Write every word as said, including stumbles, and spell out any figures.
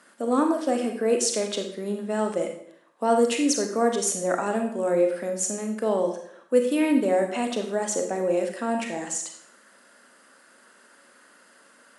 The lawn looked like a great stretch of green velvet, while the trees were gorgeous in their autumn glory of crimson and gold, with here and there a patch of russet by way of contrast.